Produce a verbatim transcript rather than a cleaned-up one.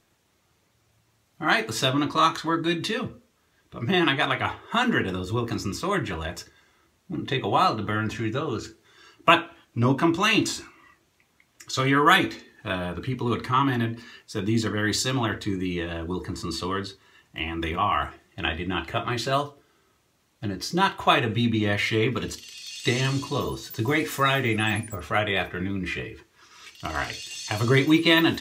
All right, the seven o'clocks were good too. But man, I got like a hundred of those Wilkinson sword gillettes. Wouldn't take a while to burn through those. But no complaints. So you're right. Uh, the people who had commented said these are very similar to the uh, Wilkinson swords, and they are. And I did not cut myself. And it's not quite a B B S shave, but it's damn close. It's a great Friday night or Friday afternoon shave. All right. Have a great weekend. And